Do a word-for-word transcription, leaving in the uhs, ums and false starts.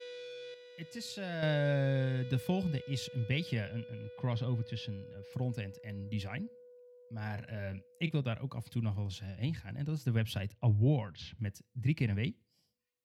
Het is, uh, de volgende is een beetje een, een crossover tussen frontend en design. Maar uh, ik wil daar ook af en toe nog wel eens uh, heen gaan. En dat is de website Awards met drie keer een W.